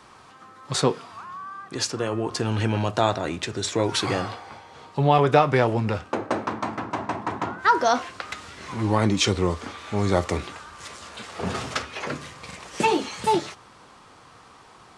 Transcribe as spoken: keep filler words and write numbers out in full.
What's up? Yesterday I walked in on him and my dad at each other's throats again. And why would that be, I wonder? I'll go. We wind each other up. Always have done. Hey, hey.